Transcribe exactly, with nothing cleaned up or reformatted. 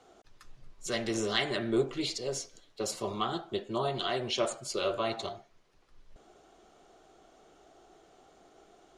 Sein Design ermöglicht es, das Format mit neuen Eigenschaften zu erweitern.